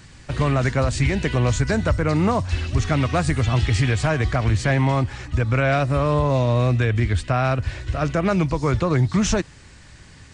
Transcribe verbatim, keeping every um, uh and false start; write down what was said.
con la década siguiente, con los setenta, pero no buscando clásicos, aunque sí les hay, de Carly Simon, de Breath, de Big Star, alternando un poco de todo. Incluso